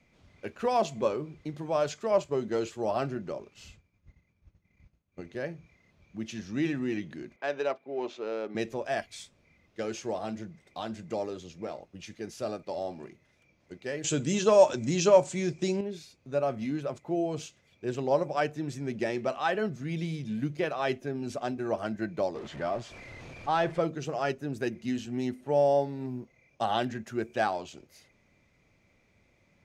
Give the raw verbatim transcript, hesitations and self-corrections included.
A crossbow, improvised crossbow, goes for one hundred dollars. Okay? Which is really, really good. And then, of course, uh, metal axe goes for one hundred dollars as well, which you can sell at the armory. Okay? So these are, these are a few things that I've used. Of course, there's a lot of items in the game, but I don't really look at items under one hundred dollars, guys. I focus on items that gives me from one hundred to one thousand.